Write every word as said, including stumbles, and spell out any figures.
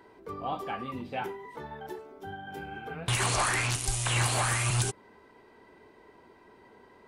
我要感应一下。